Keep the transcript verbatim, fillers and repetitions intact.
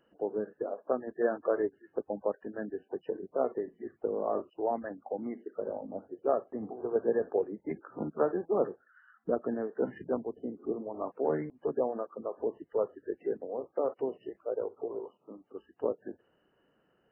povestea asta. Media în care există compartiment de specialitate, există alți oameni, comisii care au analizat din punct de vedere politic, într-adevăr. Dacă ne uităm și dăm puțin filmul înapoi, întotdeauna când au fost situații de genul ăsta, toți cei care au fost într-o situație